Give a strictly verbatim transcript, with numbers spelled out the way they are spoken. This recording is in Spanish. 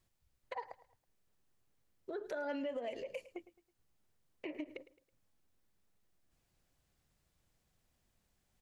Justo donde duele.